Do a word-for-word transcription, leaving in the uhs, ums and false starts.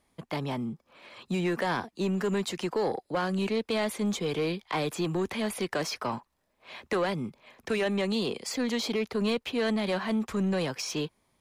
다면 유유가 임금을 죽이고 왕위를 빼앗은 죄를 알지 못하였을 것이고, 또한 도연명이 술주시를 통해 표현하려 한 분노 역시